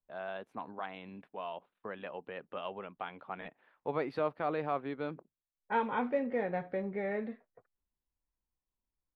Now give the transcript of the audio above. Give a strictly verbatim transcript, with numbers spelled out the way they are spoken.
Uh, it's not rained, well, for a little bit, but I wouldn't bank on it. What about yourself, Callie? How have you been? Um, I've been good. I've been good.